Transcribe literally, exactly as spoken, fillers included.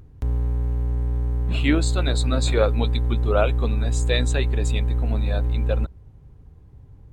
Houston es una ciudad multicultural con una extensa y creciente comunidad internacional.